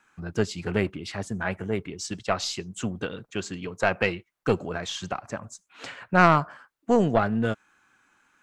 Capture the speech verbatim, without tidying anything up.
的这几个类别，现在是哪一个类别是比较显著的，就是有在被各国来施打这样子。那问完了